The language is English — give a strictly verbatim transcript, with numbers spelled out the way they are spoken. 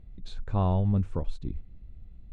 It's calm and frosty.